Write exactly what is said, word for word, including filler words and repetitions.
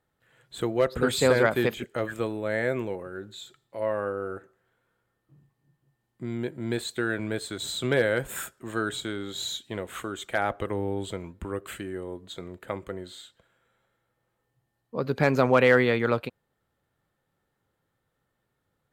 So what so percentage of the landlords are M- Mister and Missus Smith versus, you know, First Capitals and Brookfields and companies? Well, it depends on what area you're looking.